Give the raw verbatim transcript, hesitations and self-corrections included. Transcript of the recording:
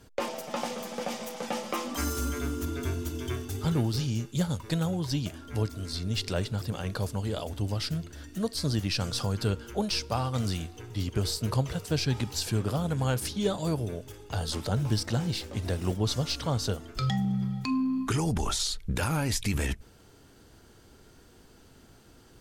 Hallo Sie, ja genau Sie. Wollten Sie nicht gleich nach dem Einkauf noch Ihr Auto waschen? Nutzen Sie die Chance heute und sparen Sie. Die Bürstenkomplettwäsche gibt's für gerade mal vier Euro. Also dann bis gleich in der Globus Waschstraße. Globus, da ist die Welt.